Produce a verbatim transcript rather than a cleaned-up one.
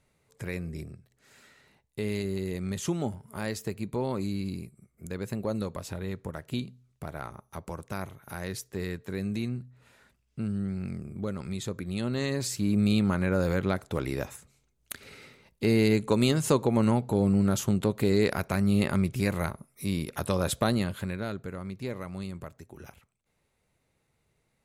Trending. Eh, me sumo a este equipo y de vez en cuando pasaré por aquí para aportar a este trending, mmm, bueno, mis opiniones y mi manera de ver la actualidad. Eh, comienzo, como no, con un asunto que atañe a mi tierra y a toda España en general, pero a mi tierra muy en particular.